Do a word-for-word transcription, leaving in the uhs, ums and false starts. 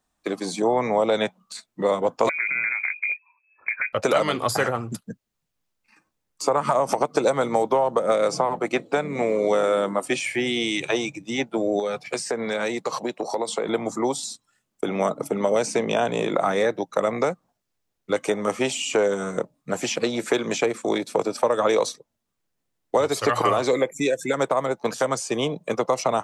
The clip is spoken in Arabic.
تلفزيون ولا نت، بطلت الامل من قصير هند صراحة. فقدت الامل، الموضوع بقى صعب جدا ومفيش فيه اي جديد، وتحس ان اي تخبيط وخلاص هيلموا فلوس في المو... في المواسم يعني الاعياد والكلام ده، لكن مفيش مفيش اي فيلم شايفه تتفرج عليه اصلا ولا تفتكره. انا عايز اقول لك في افلام اتعملت من خمس سنين انت ما بتعرفش عنها